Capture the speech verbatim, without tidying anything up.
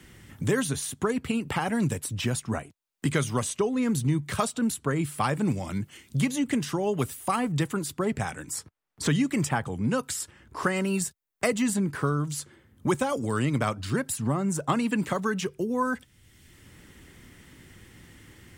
There's a spray paint pattern that's just right. Because Rust-Oleum's new Custom Spray five in one gives you control with five different spray patterns. So you can tackle nooks, crannies, edges, and curves without worrying about drips, runs, uneven coverage, or